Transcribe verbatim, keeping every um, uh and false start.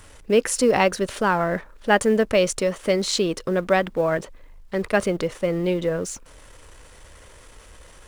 Mix two eggs with flour, flatten the paste to a thin sheet on a breadboard, and cut into thin noodles.